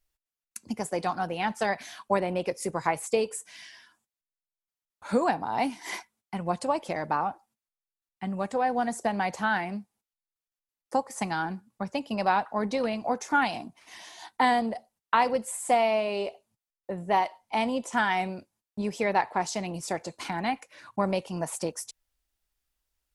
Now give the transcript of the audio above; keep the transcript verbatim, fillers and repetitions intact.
because they don't know the answer, or they make it super high stakes. Who am I? And what do I care about? And what do I want to spend my time focusing on or thinking about or doing or trying? And I would say that anytime you hear that question and you start to panic, we're making the stakes